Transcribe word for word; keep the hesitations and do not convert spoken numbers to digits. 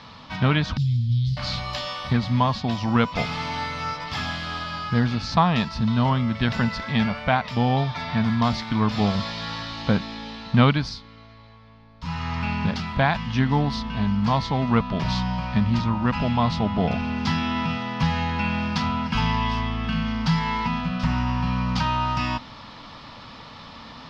Notice when he walks, his muscles ripple. There's a science in knowing the difference in a fat bull and a muscular bull. But notice that fat jiggles and muscle ripples, and he's a ripple muscle bull.